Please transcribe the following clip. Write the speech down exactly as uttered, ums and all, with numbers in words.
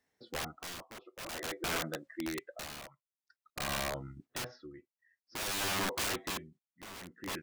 this one. Uh, first of all, I gotta go and then create a um, test suite. So I could go and create